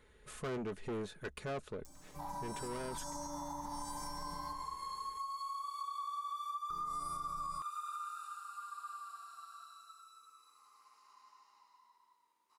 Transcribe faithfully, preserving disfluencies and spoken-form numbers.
friend of his, a Catholic, and to ask,